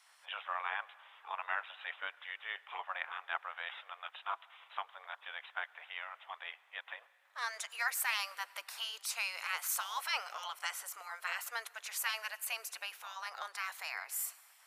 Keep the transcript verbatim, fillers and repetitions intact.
just reliant on emergency food due to poverty and deprivation, and it's not something that you'd expect to hear in twenty eighteen. And you're saying that the key to uh, solving all of this is more investment, but you're saying that it seems to be falling on deaf ears.